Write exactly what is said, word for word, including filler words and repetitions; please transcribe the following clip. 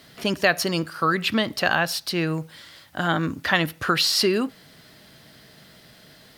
I think that's an encouragement to us to um, kind of pursue.